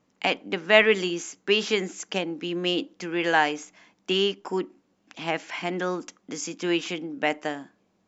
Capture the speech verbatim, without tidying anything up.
at the very least patients can be made to realise they could have handled the situation better